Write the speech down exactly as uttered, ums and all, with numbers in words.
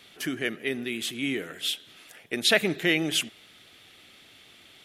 to him in these years. In Second Kings